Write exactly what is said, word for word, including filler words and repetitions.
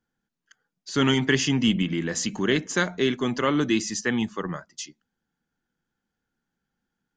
Sono imprescindibili la sicurezza e il controllo dei sistemi informatici.